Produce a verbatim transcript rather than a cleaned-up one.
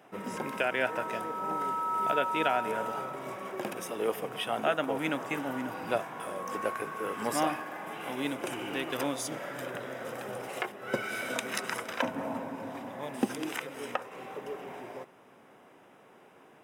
بس انت رياحتك يعني هذا كتير عالي هذا بس الله يوفقك مشان هذا موينه كتير موينه لا بدك مصح موينه هيك هون